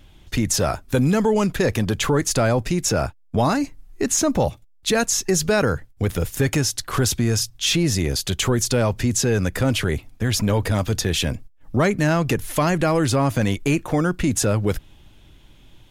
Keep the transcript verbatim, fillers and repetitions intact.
Pizza, the number one pick in Detroit-style pizza. Why? It's simple. Jets is better. With the thickest, crispiest, cheesiest Detroit-style pizza in the country, there's no competition. Right now, get five dollars off any eight-corner pizza with